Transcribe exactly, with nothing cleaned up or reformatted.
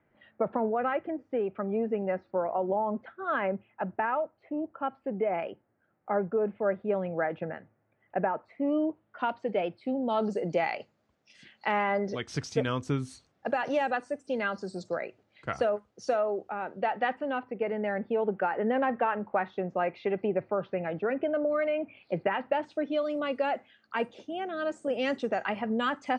But from what I can see from using this for a long time, about two cups a day are good for a healing regimen. About two cups a day, two mugs a day. And like sixteen so, ounces? About, yeah, about sixteen ounces is great. Okay. So so uh, that that's enough to get in there and heal the gut. And then I've gotten questions like, should it be the first thing I drink in the morning? Is that best for healing my gut? I can't honestly answer that. I have not tested